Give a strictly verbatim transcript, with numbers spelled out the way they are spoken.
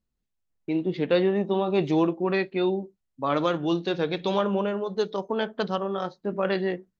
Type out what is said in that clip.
কিন্তু সেটা যদি তোমাকে জোর করে কেউ বারবার বলতে থাকে, তোমার মনের মধ্যে তখন একটা ধারণা আসতে পারে যে